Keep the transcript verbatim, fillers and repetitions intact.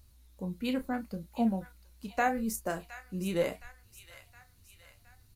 con Peter Frampton como guitarrista líder.